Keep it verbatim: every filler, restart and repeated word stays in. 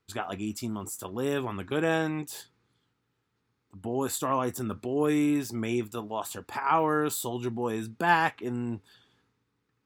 He's got like eighteen months to live on the good end. The boy, Starlight's in the boys. Maeve lost her powers. Soldier Boy is back. And